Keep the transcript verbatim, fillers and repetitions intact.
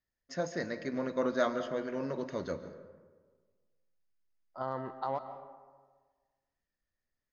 ইচ্ছা আছে? নাকি মনে করো যে আমরা সবাই মিলে অন্য কোথাও যাবো? আম আমার